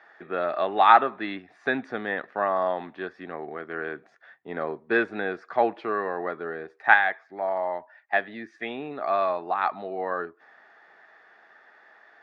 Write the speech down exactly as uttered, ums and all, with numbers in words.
the a lot of the sentiment from just, you know, whether it's, you know, business culture or whether it's tax law, have you seen a lot more